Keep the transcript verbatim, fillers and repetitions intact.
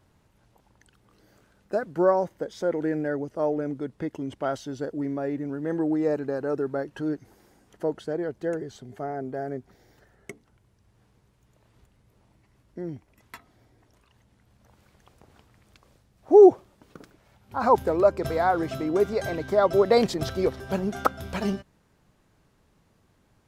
That broth that settled in there with all them good pickling spices that we made, and remember we added that other back to it. Folks, that right there is some fine dining. Mm. Whew! I hope the luck of the Irish be with you and the cowboy dancing skills.